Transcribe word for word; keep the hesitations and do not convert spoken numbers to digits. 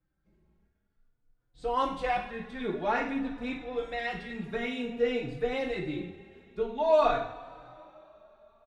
Psalm chapter two. Why do the people imagine vain things? Vanity. The Lord